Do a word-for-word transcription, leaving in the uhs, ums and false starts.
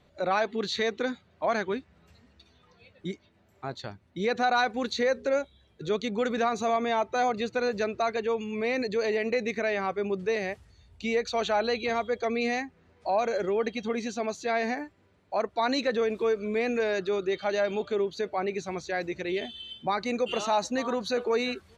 रायपुर क्षेत्र। और है कोई? अच्छा, ये था रायपुर क्षेत्र जो कि गुड़ विधानसभा में आता है। और जिस तरह से जनता के जो मेन जो एजेंडे दिख रहे हैं यहाँ पे, मुद्दे हैं कि एक शौचालय की यहाँ पे कमी है और रोड की थोड़ी सी समस्याएं हैं और पानी का जो इनको मेन जो देखा जाए मुख्य रूप से पानी की समस्याएं दिख रही है। बाकी इनको प्रशासनिक रूप से कोई